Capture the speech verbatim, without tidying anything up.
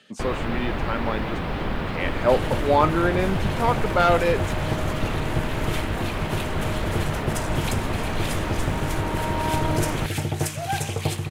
and social media timeline just can't help but wandering in to talk about it.